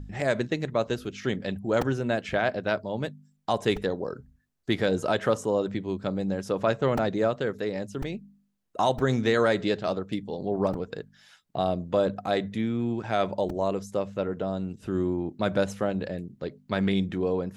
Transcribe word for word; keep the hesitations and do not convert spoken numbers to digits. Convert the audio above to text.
hey, I've been thinking about this with Stream, and whoever's in that chat at that moment, I'll take their word because I trust a lot of the people who come in there. So if I throw an idea out there, if they answer me, I'll bring their idea to other people and we'll run with it. Um, but I do have a lot of stuff that are done through my best friend and like my main duo and